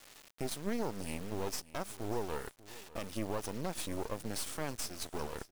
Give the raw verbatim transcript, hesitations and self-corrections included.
His real name was F. Willard, and he was a nephew of Miss Frances Willard.